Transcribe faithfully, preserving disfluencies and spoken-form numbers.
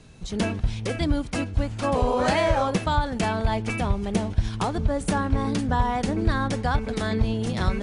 You know, if they move too quick, go away, or they're falling down like a domino. All the birds are men by them now, they got the money on the